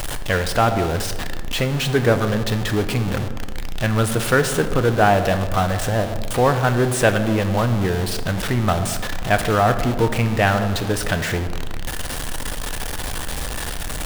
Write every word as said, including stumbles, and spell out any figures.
Aristobulus changed the government into a kingdom, and was the first that put a diadem upon its head, four hundred seventy and one years and three months after our people came down into this country.